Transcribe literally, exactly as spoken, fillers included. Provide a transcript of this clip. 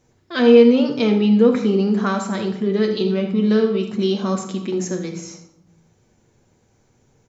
Ironing and window cleaning tasks are included in regular weekly housekeeping service